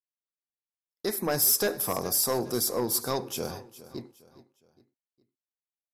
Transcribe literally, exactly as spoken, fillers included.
If my stepfather sold this old sculpture, he'd